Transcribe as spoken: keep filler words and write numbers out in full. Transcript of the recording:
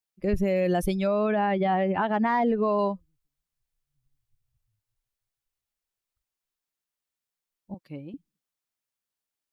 que se, la señora, ya hagan algo. Ok.